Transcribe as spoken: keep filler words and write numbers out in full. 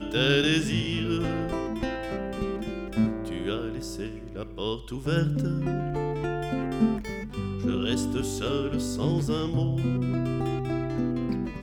tes désirs. Tu as laissé la porte ouverte, je reste seul sans un mot.